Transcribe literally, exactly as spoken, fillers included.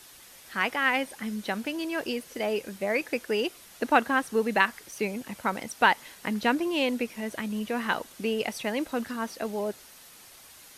Hi guys, I'm jumping in your ears today very quickly. The podcast will be back soon, I promise, but I'm jumping in because I need your help. The Australian Podcast Awards